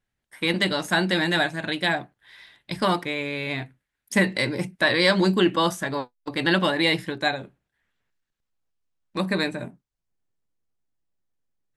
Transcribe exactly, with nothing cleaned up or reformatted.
gente constantemente para ser rica, es como que se- eh, estaría muy culposa, como que no lo podría disfrutar. ¿Vos qué pensás?